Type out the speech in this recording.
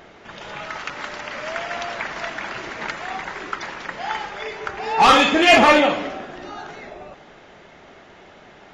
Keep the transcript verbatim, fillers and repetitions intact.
और इसलिए भाइयों